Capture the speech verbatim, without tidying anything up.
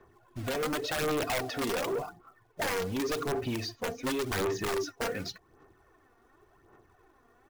Vermicelli al trio, or a musical piece for three voices or instruments.